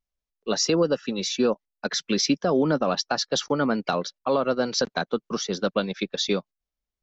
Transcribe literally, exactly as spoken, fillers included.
La seua definició explicita una de les tasques fonamentals a l'hora d'encetar tot procés de planificació.